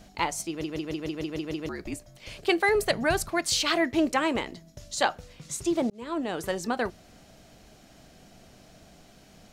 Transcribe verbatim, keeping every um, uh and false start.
as Steven even even even even even even even rupees, confirms that rose quartz shattered pink diamond. So Steven now knows that his mother